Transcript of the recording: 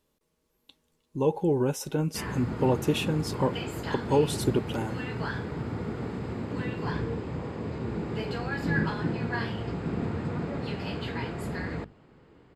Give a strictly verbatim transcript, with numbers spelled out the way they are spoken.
Local residents and politicians are opposed to the plan. The doors are on your right. You can transfer.